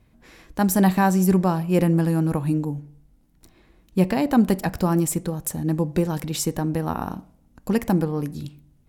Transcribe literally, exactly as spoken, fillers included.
Tam se nachází zhruba jeden milion Rohingů. Jaká je tam teď aktuálně situace? Nebo byla, když jsi tam byla? Kolik tam bylo lidí?